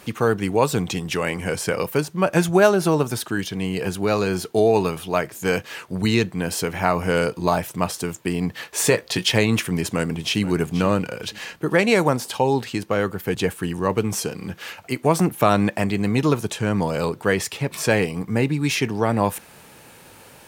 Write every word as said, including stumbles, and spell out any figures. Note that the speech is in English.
She probably wasn't enjoying herself as as well as all of the scrutiny, as well as all of like the weirdness of how her life must have been set to change from this moment, and she would have known it. But Raniere once told his biographer Jeffrey Robinson, it wasn't fun, and in the middle of the turmoil, Grace kept saying, maybe we should run off.